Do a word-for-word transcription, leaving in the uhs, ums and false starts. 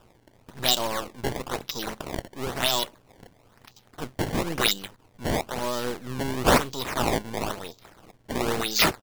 that are difficult to look at without pretending or simplifying model. Whereas